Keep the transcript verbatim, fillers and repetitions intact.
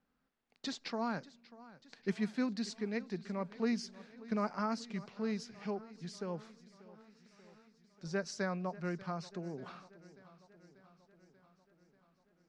Just try it. If you feel disconnected, can I please, can I ask you, please help yourself? Does that sound not very pastoral?